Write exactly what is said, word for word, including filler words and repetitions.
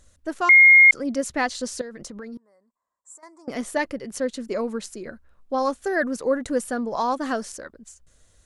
The father instantly dispatched a servant to bring him in, sending a second in search of the overseer, while a third was ordered to assemble all the house servants.